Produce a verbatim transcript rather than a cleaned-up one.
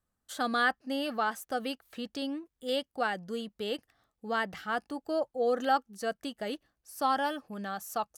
समात्ने वास्तविक फिटिङ एक वा दुई पेग वा धातुको ओर्लक जत्तिकै सरल हुन सक्छ।